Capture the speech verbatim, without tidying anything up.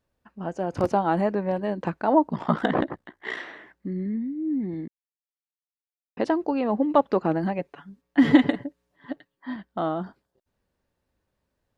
맞아. 저장 안 해두면은 다 까먹어. 음. 해장국이면 혼밥도 가능하겠다. 어.